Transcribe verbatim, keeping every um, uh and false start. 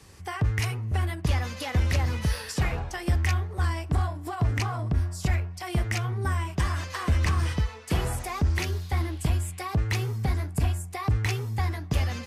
That pink venom, get 'em, get 'em, get 'em. Straight till you don't like, whoa, whoa, whoa. Straight till you don't like, ah, ah, ah. Taste that pink venom, taste that pink venom, taste that pink venom. Get 'em,